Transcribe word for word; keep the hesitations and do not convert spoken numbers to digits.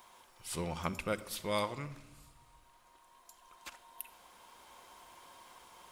So, Handwerkswaren.